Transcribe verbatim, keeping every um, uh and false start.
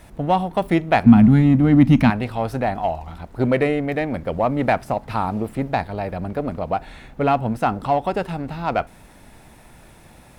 ผมว่าเขาก็ฟีดแบ็กมาด้วยด้วยวิธีการที่เขาแสดงออกครับคือไม่ได้ไม่ได้เหมือนกับว่ามีแบบสอบถามหรือฟีดแบ็กอะไรแต่มันก็เหมือนกับว่าเวลาผมสั่งเขาก็จะทำท่าแบบ